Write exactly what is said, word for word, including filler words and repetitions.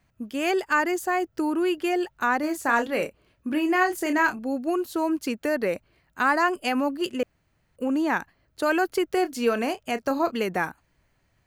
ᱜᱮᱞ ᱟᱨᱮ ᱥᱟᱭ ᱛᱩᱨᱩᱭ ᱜᱮᱞ ᱟᱨᱮ ᱥᱟᱞ ᱨᱮ ᱢᱨᱤᱱᱟᱞ ᱥᱮᱱᱟᱜ ᱵᱷᱩᱵᱚᱱ ᱥᱳᱢ ᱪᱤᱛᱟᱹᱨ ᱨᱮ ᱟᱲᱟᱝ ᱮᱢᱚᱜᱤᱡ ᱞᱮᱠᱟᱛᱮ ᱩᱱᱤᱭᱟᱜ ᱪᱚᱞᱚᱛ ᱪᱤᱛᱟᱹᱨ ᱡᱤᱭᱚᱱᱮ ᱮᱛᱚᱦᱚᱵ ᱞᱮᱫᱟ ᱾